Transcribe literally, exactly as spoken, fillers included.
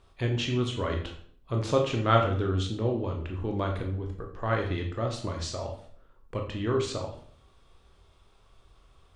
And she was right. On such a matter there is no one to whom I can with propriety address myself, but to yourself.